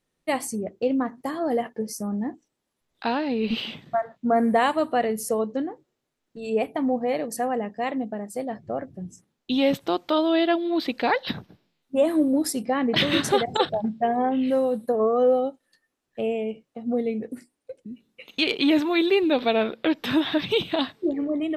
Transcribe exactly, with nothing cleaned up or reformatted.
¿Qué hacía? Él mataba a las personas, Ay, ma- mandaba para el sótano y esta mujer usaba la carne para hacer las tortas. ¿y esto todo era un musical? Y es un musical y todo eso le hace cantando, todo. Eh, es muy lindo. Y, y es muy lindo para todavía. Y es muy lindo